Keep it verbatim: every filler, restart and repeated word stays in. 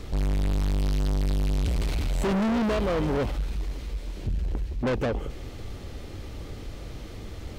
C'est minimum un mois. Mais attends.